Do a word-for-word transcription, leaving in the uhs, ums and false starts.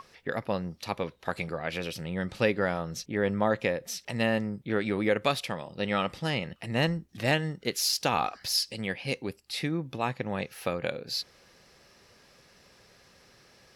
You're up on top of parking garages or something. You're in playgrounds. You're in markets. And then you're, you're, you're at a bus terminal. Then you're on a plane. And then, then it stops and you're hit with two black and white photos.